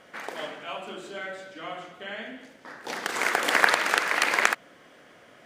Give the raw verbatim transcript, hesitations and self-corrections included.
On alto sax, Josh Kang.